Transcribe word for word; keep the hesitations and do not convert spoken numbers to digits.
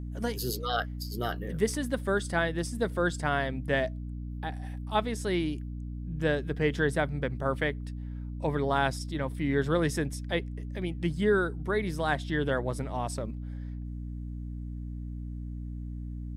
Like, this is not this is not new. This is the first time. This is the first time that uh, obviously the the Patriots haven't been perfect over the last you know few years. Really, since I I mean the year Brady's last year there wasn't awesome.